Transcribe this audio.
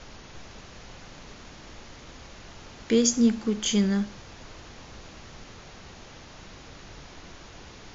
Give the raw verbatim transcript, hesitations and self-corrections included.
песни кучина